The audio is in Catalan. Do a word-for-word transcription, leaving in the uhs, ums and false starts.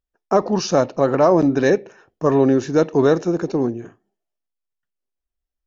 Ha cursat el grau en Dret per la Universitat Oberta de Catalunya.